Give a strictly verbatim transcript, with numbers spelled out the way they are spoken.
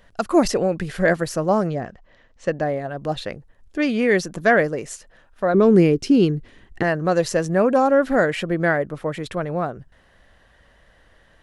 "Of course it won't be for ever so long yet," said Diana, blushing. "Three years at the very least, for I'm only eighteen, and Mother says no daughter of hers shall be married before she's twenty-one."